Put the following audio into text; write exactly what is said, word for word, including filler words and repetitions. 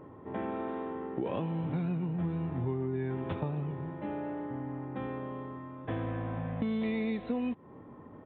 忘了吻我脸庞，你总